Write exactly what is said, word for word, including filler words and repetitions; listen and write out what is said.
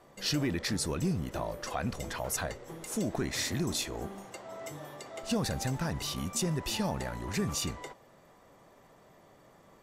是为了制作另一道传统潮菜——富贵石榴球。要想将蛋皮煎得漂亮有韧性，